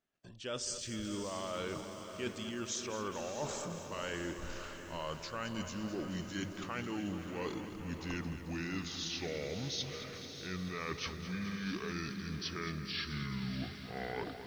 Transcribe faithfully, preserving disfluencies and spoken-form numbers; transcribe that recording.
just to uh, get the year started off by uh, trying to do what we did, kind of what we did with Psalms, in that we uh, intend to uh,